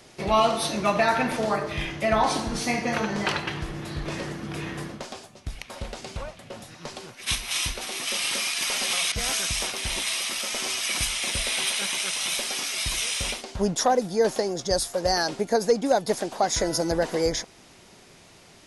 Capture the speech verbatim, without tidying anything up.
Gloves and go back and forth. And also do the same thing on the neck. We try to gear things just for them because they do have different questions in the recreation.